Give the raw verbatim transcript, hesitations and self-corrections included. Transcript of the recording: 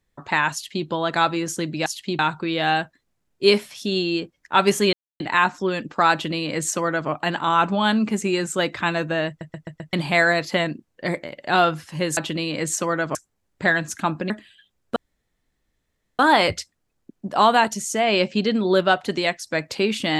past people, like obviously Byakuya, if he obviously an affluent progeny is sort of a, an odd one because he is like kind of the inheritant of his progeny is sort of a parent's company. But, but all that to say, if he didn't live up to the expectation